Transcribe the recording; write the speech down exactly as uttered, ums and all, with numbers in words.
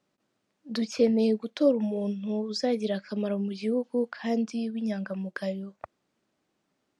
Dukeneye gutora umuntu uzagirira akamaro mu gihugu kandi w'inyangamugayo.